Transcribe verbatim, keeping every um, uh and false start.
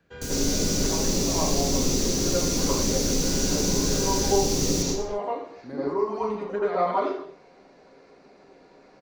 mais loolu moo ñu coup d'état Mali